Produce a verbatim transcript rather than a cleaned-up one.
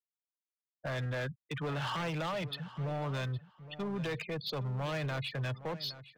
and uh, it will highlight more than two decades of my inaction efforts